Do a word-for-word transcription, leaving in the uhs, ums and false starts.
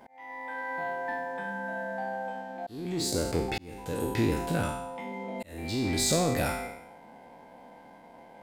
Du lyssnar på Peter och Petra, en julsaga.